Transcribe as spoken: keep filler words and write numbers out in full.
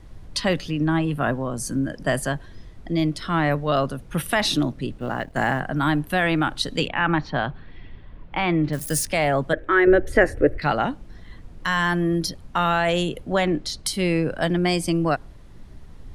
totally naive I was, and that there's a an entire world of professional people out there, and I'm very much at the amateur end of the scale, but I'm obsessed with colour. And I went to an amazing work